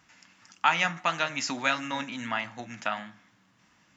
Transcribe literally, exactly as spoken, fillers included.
Ayam Panggang is well known in my hometown